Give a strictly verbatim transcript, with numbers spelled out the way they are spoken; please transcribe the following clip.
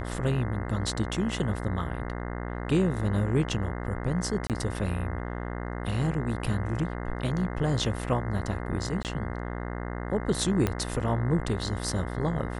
frame and constitution of the mind give an original propensity to fame, ere we can reap any pleasure from that acquisition, or pursue it from motives of self-love.